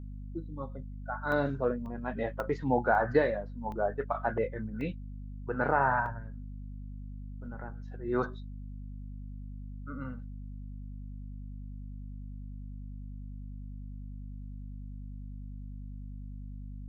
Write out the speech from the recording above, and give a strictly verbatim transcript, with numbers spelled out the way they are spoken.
itu cuma pencitraan kalau yang lain-lain ya. Tapi semoga aja ya, semoga aja Pak K D M ini beneran, beneran serius. Mm-mm.